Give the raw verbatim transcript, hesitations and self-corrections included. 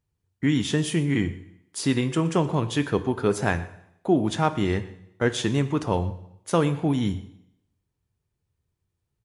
予以身训育，其临终状况之可不可惨，故无差别，而持念不同，噪音互异。